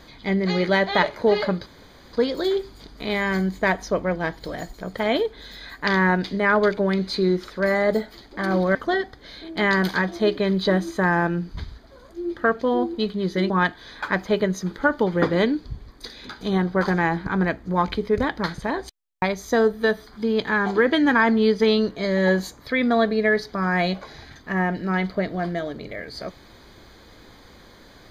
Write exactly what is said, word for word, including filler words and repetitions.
and then we let that cool completely, and that's what we're left with, okay? Um, now we're going to thread our clip, and I've taken just some purple, you can use any you want. I've taken some purple ribbon, and we're gonna, I'm gonna walk you through that process. Okay, so the, the um, ribbon that I'm using is three millimeters by um, nine point one millimeters. So